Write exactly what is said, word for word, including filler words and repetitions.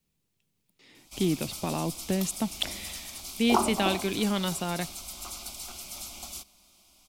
Kiitos palautteesta. Vitsi, tää oli kyllä ihana saada